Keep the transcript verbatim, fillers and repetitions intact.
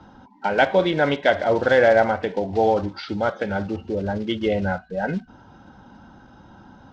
Halako dinamikak aurrera eramateko gogorik sumatzen alduzu langileen artean?